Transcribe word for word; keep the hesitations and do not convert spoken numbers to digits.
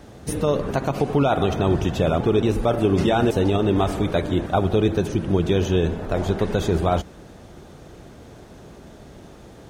Jest to taka popularność nauczyciela, który jest bardzo lubiany, ceniony, ma swój taki autorytet wśród młodzieży, także to też jest ważne.